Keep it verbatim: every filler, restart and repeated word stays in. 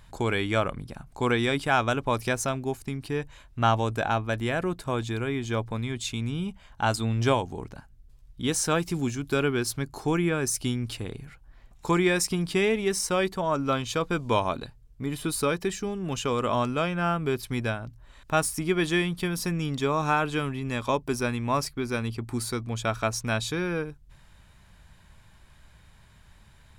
کره رو میگم. کره‌ای که اول پادکست هم گفتیم که مواد اولیه رو تاجرای ژاپنی و چینی از اونجا آوردن. یه سایتی وجود داره به اسم کوریا اسکین کیر. کوریا اسکین کیر یه سایت و آنلاین شاپ باحاله. میری تو سایتشون مشاوره آنلاین هم بهت میدن. پس دیگه به جای اینکه مثل نینجاها هر جا میری نقاب بزنی، ماسک بزنی که پوستت مشخص نشه،